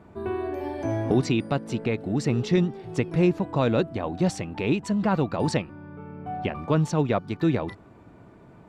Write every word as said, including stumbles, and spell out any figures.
好似不折嘅古勝村，直披覆蓋率由一成幾增加到九成，人均收入亦都由